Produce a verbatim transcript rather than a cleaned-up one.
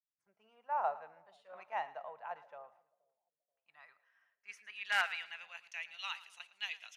something you love. And, sure. and again, the old adage of, you know, do something you love and you'll never work a day in your life. It's like, no, that's